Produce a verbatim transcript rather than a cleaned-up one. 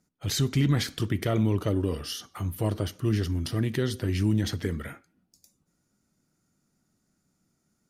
El seu clima és tropical molt calorós, amb fortes pluges monsòniques de juny a setembre.